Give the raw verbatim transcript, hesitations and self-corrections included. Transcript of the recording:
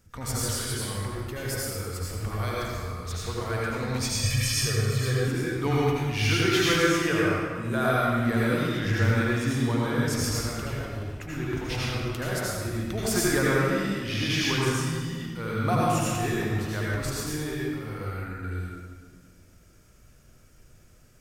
Quand ça se fait sur un podcast, ça peut paraître, ça peut paraître long, mais c'est difficile à visualiser. Donc, je vais choisir la galerie que je vais analyser moi-même, ça sera le cas pour tous les prochains podcasts. Et pour cette galerie, j'ai choisi euh, Marc Soufflet, qui a posté